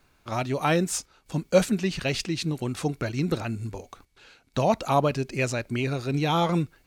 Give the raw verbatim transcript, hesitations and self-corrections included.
Radio eins vom öffentlich-rechtlichen Rundfunk Berlin-Brandenburg. Dort arbeitet er seit mehreren Jahren